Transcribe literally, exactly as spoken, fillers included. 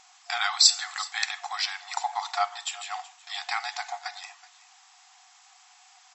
Elle a aussi développé les projets microportables étudiants et Internet accompagné.